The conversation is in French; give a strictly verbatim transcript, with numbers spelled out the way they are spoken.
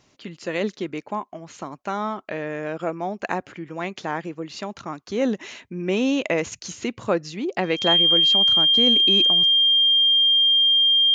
culturel québécois, on s'entend, euh, remonte à plus loin que la Révolution tranquille, mais euh, ce qui s'est produit avec la Révolution tranquille et on